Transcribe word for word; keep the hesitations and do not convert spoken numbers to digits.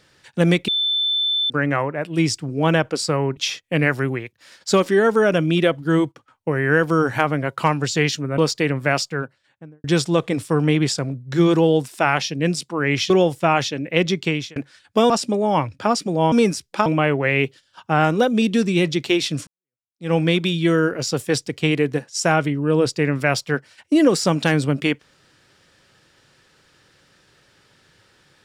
And I'm making bring out at least one episode in every week. So if you're ever at a meetup group or you're ever having a conversation with a real estate investor and they're just looking for maybe some good old-fashioned inspiration, good old-fashioned education, well, pass them along. Pass them along means pass my way. Uh, and let me do the education for you. You know, maybe you're a sophisticated, savvy real estate investor. You know, sometimes when people